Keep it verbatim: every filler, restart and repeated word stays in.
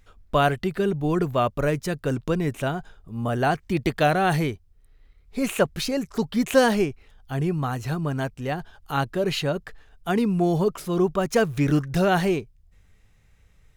Particle board वापरायच्या कल्पनेचा मला तिटकारा आहे. हे सपशेल चुकीचं आहे आणि माझ्या मनातल्या आकर्षक आणि मोहक स्वरूपाच्या विरुद्ध आहे.